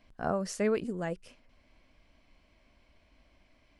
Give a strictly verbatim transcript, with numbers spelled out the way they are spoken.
Oh, say what you like.